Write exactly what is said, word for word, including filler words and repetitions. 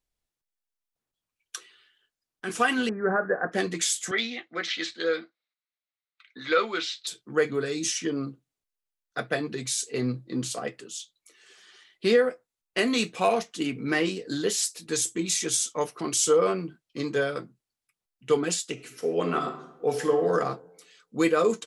And finally, you have the Appendix three, which is the lowest regulation appendix in, in CITES. Here, any party may list the species of concern in the domestic fauna or flora without